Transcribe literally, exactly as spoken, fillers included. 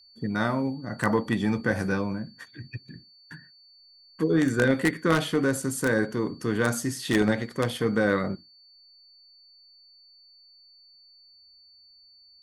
Final, acaba pedindo perdão, né? Pois é, o que que tu achou dessa série? Tu, tu já assistiu, né? O que que tu achou dela?